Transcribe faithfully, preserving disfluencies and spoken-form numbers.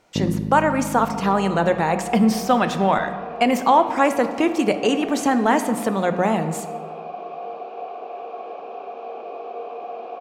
buttery soft Italian leather bags, and so much more. And it's all priced at fifty to eighty percent less than similar brands.